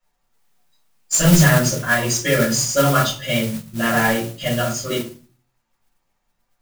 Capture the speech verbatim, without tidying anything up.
Sometimes I experience so much pain that I cannot sleep.